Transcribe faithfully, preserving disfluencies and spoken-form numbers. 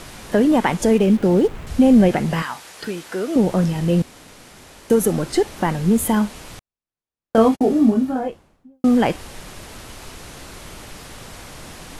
Tới nhà bạn chơi đến tối nên người bạn bảo Thùy cứ ngủ ở nhà mình. Do dự một chút và nói như sau: tớ cũng muốn vậy, nhưng lại